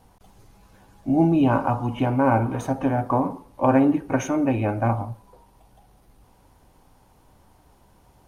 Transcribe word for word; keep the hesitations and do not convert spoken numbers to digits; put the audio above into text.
Mumia Abu Jamal, esaterako, oraindik presondegian dago.